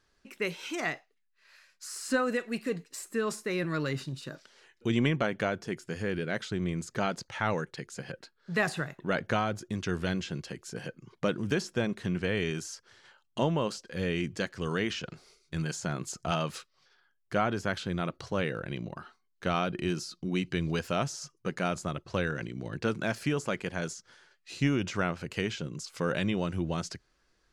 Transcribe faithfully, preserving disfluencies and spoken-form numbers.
the hit so that we could still stay in relationship. What you mean by God takes the hit, it actually means God's power takes a hit. That's right. Right. God's intervention takes a hit. But this then conveys almost a declaration in this sense of God is actually not a player anymore. God is weeping with us, but God's not a player anymore. It doesn't, that feels like it has huge ramifications for anyone who wants to